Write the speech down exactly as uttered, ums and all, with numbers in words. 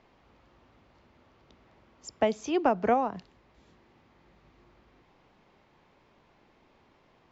спасибо бро